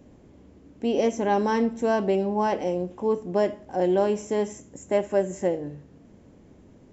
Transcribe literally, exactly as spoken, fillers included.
P S Raman, Chua Beng Huat and Cuthbert Aloysius Shepherdson